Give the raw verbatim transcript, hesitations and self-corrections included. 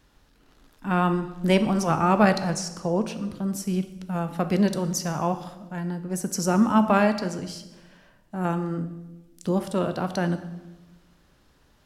Ähm, neben unserer Arbeit als Coach im Prinzip äh, verbindet uns ja auch eine gewisse Zusammenarbeit. Also ich ähm, durfte, darf da eine